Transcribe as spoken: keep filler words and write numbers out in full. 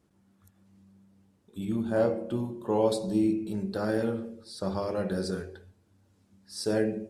"You have to cross the entire Sahara Desert," said